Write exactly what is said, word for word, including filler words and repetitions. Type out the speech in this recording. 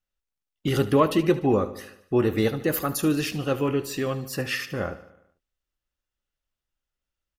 Ihre dortige Burg wurde während der Französischen Revolution zerstört.